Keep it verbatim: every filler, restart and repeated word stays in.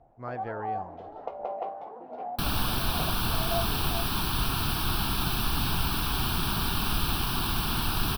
My very own.